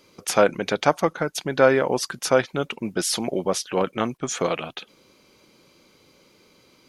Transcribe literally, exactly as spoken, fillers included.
Zeit mit der Tapferkeitsmedaille ausgezeichnet und bis zum Oberstleutnant befördert.